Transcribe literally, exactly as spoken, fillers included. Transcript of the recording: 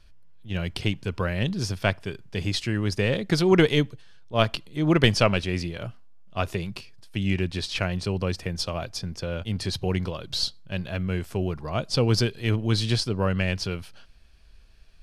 you know, keep the brand is the fact that the history was there, because it would have it like it would have been so much easier, I think, for you to just change all those ten sites into into Sporting Globes and, and move forward, right? So was it, it was it just the romance of